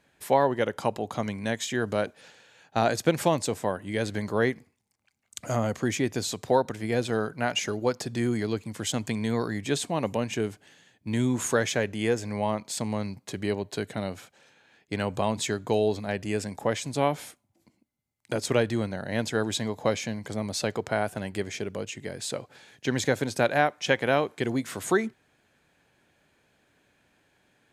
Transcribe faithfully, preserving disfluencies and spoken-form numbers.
far. We got a couple coming next year, but uh, it's been fun so far. You guys have been great. Uh, I appreciate the support, but if you guys are not sure what to do, you're looking for something new, or you just want a bunch of new, fresh ideas and want someone to be able to kind of, you know, bounce your goals and ideas and questions off, that's what I do in there. I answer every single question because I'm a psychopath and I give a shit about you guys. So jeremy scott fitness dot app, check it out. Get a week for free.